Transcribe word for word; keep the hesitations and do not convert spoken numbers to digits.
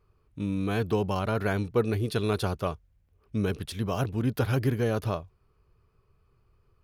میں دوبارہ ریمپ پر نہیں چلنا چاہتا۔ میں پچھلی بار بری طرح گر گیا تھا۔